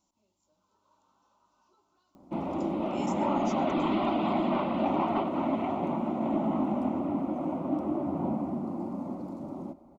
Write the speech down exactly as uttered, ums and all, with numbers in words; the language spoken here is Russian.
Песня лошадки.